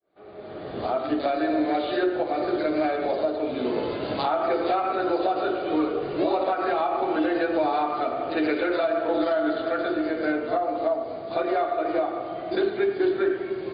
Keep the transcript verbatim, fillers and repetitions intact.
आपकी तालीम माशियत को हासिल करना है वो असा समझ लो। आपके साथ में जो वो असा आपको मिलेंगे तो आपका एक एजेंडा, एक प्रोग्राम, स्ट्रेटेजी के तहत गाँव गाँव, खरिया खरिया, डिस्ट्रिक्ट डिस्ट्रिक्ट